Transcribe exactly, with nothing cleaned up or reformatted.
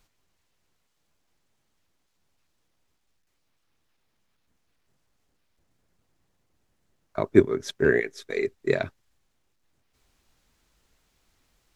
How people experience faith. Yeah.